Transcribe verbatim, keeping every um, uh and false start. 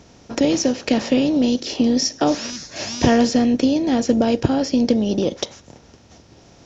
Pathways of caffeine make use of paraxanthine as a bypass intermediate.